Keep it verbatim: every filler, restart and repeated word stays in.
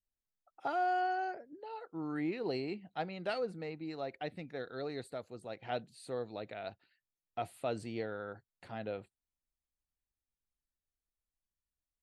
Uh, not really. I mean, that was maybe like, I think their earlier stuff was like, had sort of like a, a fuzzier kind of